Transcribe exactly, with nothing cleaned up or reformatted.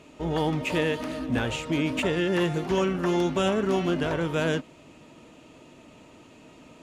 که نشمی که گل رو برم در ود